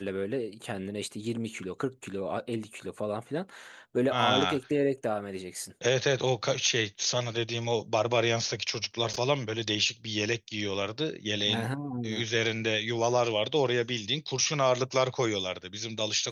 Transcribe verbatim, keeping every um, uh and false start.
böyle kendine işte yirmi kilo, kırk kilo, elli kilo falan filan böyle ağırlık Ha. ekleyerek devam edeceksin. Evet evet, o ka- şey sana dediğim o Barbarians'taki çocuklar falan böyle değişik bir yelek giyiyorlardı. Yeleğin Aha, aynen. üzerinde yuvalar vardı. Oraya bildiğin kurşun ağırlıklar koyuyorlardı. Bizim dalışta